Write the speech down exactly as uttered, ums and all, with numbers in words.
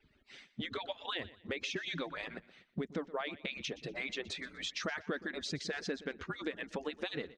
You go all in. Make sure you go in with the right agent, an agent whose track record of success has been proven and fully vetted.